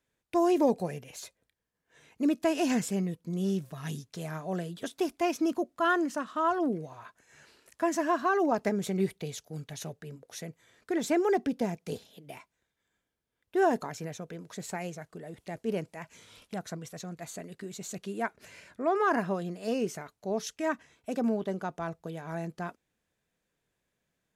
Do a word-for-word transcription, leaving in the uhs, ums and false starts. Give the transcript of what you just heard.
Toivooko edes? Nimittäin eihän se nyt niin vaikeaa ole, jos tehtäisiin niin kuin kansa haluaa. Kansahan haluaa tämmöisen yhteiskuntasopimuksen. Kyllä semmoinen pitää tehdä. Työaikaa siinä sopimuksessa ei saa kyllä yhtään pidentää jaksamista, se on tässä nykyisessäkin. Ja lomarahoihin ei saa koskea, eikä muutenkaan palkkoja alentaa.